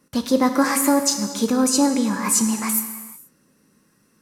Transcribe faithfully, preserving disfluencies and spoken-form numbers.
敵爆破装置の起動準備を始めます。